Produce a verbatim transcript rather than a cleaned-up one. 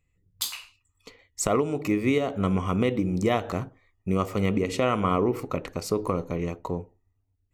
Salumu Kivia na Mohamed Mjaka ni wafanyabiashara maarufu katika soko la Kariakoo.